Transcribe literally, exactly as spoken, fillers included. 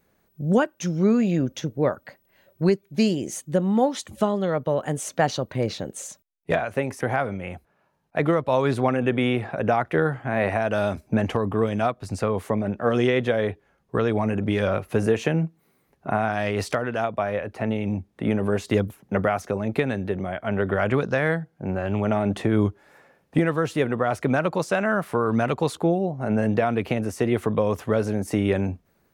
What drew you to work with these, the most vulnerable and special patients? Yeah, thanks for having me. I grew up always wanted to be a doctor. I had a mentor growing up, and so from an early age, I really wanted to be a physician. I started out by attending the University of Nebraska-Lincoln and did my undergraduate there, and then went on to the University of Nebraska Medical Center for medical school, and then down to Kansas City for both residency and